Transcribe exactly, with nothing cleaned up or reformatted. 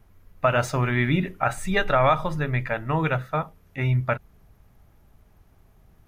Para sobrevivir hacía trabajos de mecanógrafa e impartía clases de matemáticas.